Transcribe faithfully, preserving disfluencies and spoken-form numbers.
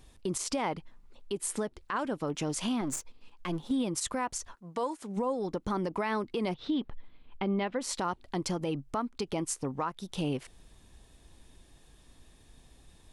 Instead, it slipped out of Ojo's hands, and he and Scraps both rolled upon the ground in a heap and never stopped until they bumped against the rocky cave.